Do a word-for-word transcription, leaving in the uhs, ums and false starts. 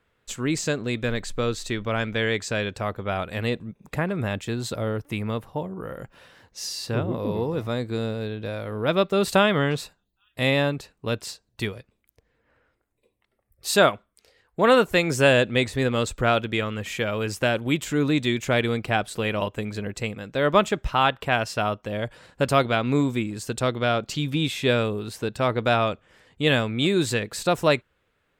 recently been exposed to, but I'm very excited to talk about, and it kind of matches our theme of horror. So Ooh. if I could uh, rev up those timers, and let's do it. So, one of the things that makes me the most proud to be on this show is that we truly do try to encapsulate all things entertainment. There are a bunch of podcasts out there that talk about movies, that talk about T V shows, that talk about, you know, music, stuff like